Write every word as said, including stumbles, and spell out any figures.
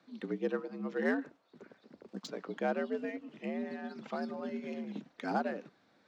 Did we get everything over here? Looks like we got everything, and finally got it.